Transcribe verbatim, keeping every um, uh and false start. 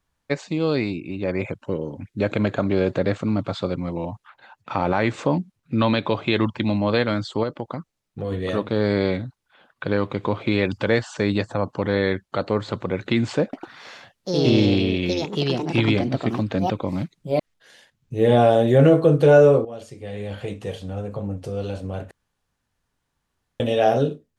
precio y, y ya dije, pues ya que me cambió de teléfono, me pasó de nuevo al iPhone. No me cogí el último modelo en su época. Muy Creo bien. que, creo que cogí el trece y ya estaba por el catorce, por el quince. Y, y bien, Y estoy bien, contento y con él. bien, estoy contento con él. Ya, yo no he encontrado, igual sí que hay haters, ¿no? De como en todas las marcas. En general.